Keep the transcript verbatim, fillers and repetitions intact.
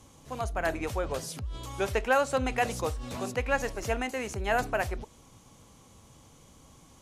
Teléfonos para videojuegos. Los teclados son mecánicos, con teclas especialmente diseñadas para que